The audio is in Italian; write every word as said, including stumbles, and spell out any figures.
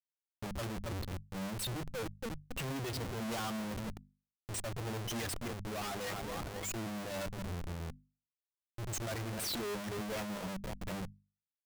innanzitutto che invece vogliamo questa tecnologia spirituale sul, sulla relazione dell'uomo